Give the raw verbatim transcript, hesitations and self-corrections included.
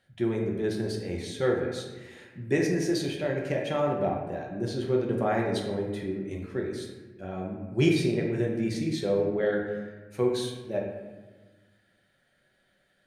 doing the business a service. Businesses are starting to catch on about that, and this is where the divide is going to increase. Um, we've seen it within V C S O, where folks that